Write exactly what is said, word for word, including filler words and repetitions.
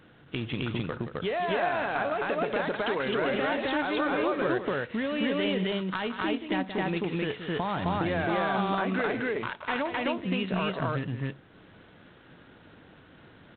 Agent, Agent Cooper. Cooper. Yeah, yeah, I like that. I like the backstory. Right? Right? I love Cooper. Really, really is in. I think, I think that's, that's what makes it fun. fun. Yeah, yeah um, I agree. I agree. I don't. I don't think these are. are